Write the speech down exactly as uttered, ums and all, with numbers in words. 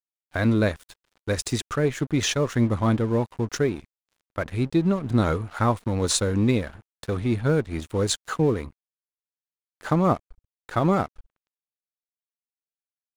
and left, lest his prey should be sheltering behind a rock or tree. But he did not know Halfman was so near till he heard his voice calling, "Come up, come up!"